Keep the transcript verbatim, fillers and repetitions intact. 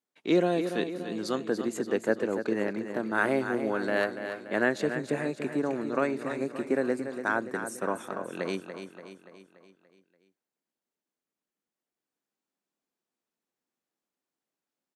إيه رأيك في في نظام تدريس الدكاترة وكده، يعني أنت معاهم والّا يعني أنا شايف إن في حاجات كتيرة ومن رأيي في حاجات كتيرة لازم تتعدل الصراحة والّا إيه؟